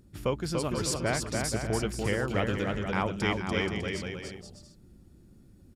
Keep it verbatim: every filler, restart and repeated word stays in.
Focuses on respect and supportive care rather than outdated labels.